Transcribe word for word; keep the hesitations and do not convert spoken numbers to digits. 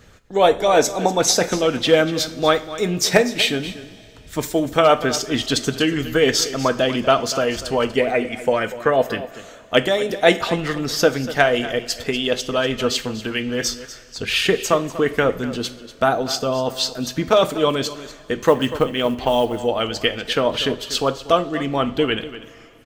Right guys, I'm on my second load of gems. My intention for full purpose is just to do this and my daily battle staves till I get eighty-five crafted. I gained eight hundred and seven K X P yesterday just from doing this. It's a shit ton quicker than just battle staffs, and to be perfectly honest, it probably put me on par with what I was getting at chart ships, so I don't really mind doing it.